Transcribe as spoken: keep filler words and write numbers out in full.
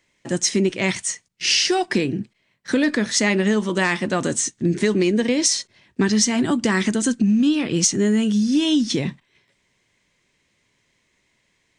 Dat vind ik echt shocking. Gelukkig zijn er heel veel dagen dat het veel minder is. Maar er zijn ook dagen dat het meer is. En dan denk ik, jeetje.